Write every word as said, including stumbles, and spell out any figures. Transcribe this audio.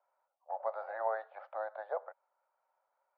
Вы подозреваете, что это я?